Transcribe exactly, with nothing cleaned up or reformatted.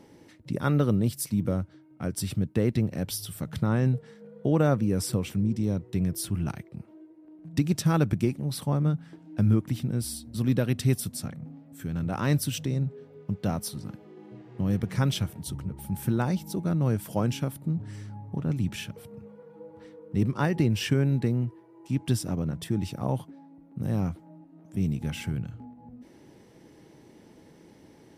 Die anderen nichts lieber, als sich mit Dating-Apps zu verknallen oder via Social Media Dinge zu liken. Digitale Begegnungsräume ermöglichen es, Solidarität zu zeigen, füreinander einzustehen und da zu sein, neue Bekanntschaften zu knüpfen, vielleicht sogar neue Freundschaften oder Liebschaften. Neben all den schönen Dingen gibt es aber natürlich auch, naja, weniger schöne.